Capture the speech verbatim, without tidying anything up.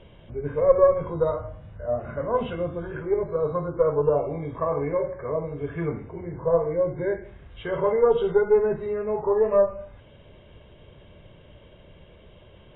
זה בכלל לא הנקודה. החנון שלו צריך להיות לעשות את העבודה. הוא נבחר להיות, קראנו לזה חירניק, הוא נבחר להיות זה שיכול להיות שזה באמת עניינו כל ימיו.